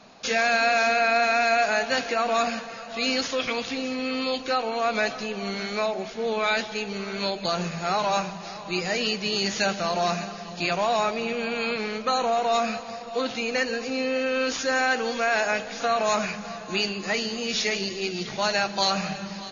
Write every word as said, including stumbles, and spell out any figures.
شَاءَ ذَكَرَهُ فِي صُحُفٍ مُّكَرَّمَةٍ مَّرْفُوعَةٍ مُّطَهَّرَةٍ بِأَيْدِي سَفَرَةٍ كِرَامٍ بَرَرَةٍ قُتِلَ الْإِنسَانُ مَا أَكْفَرَهُ مِنْ أَيِّ شَيْءٍ خَلَقَهُ